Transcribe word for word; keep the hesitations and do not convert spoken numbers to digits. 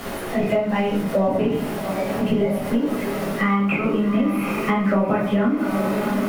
written by Bobby Gillespie, Andrew Innes, and Robert Young.